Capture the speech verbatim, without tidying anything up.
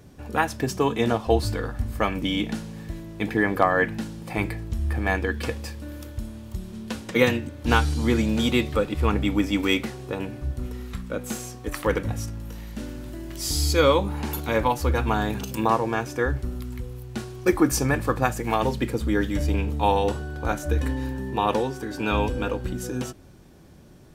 Last pistol in a holster from the Imperium Guard Tank Commander kit. Again, not really needed, but if you want to be WYSIWYG, then that's it's for the best. So, I've also got my Model Master liquid cement for plastic models because we are using all plastic models. There's no metal pieces.